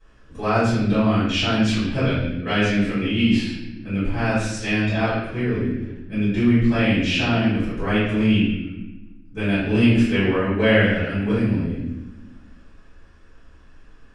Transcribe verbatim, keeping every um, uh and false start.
Gladsome dawn shines from heaven, rising from the east, and the paths stand out clearly, and the dewy plains shine with a bright gleam. Then at length they were aware that unwittingly